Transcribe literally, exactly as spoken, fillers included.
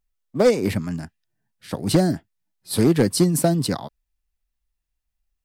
为什么呢？首先，随着金三角